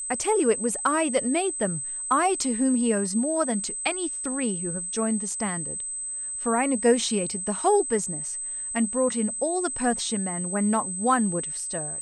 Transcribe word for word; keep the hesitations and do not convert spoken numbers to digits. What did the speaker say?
I tell you, it was I that made them, I to whom he owes more than to any three who have joined the Standard. For I negotiated the whole business, and brought in all the Perthshire men when not one would have stirred.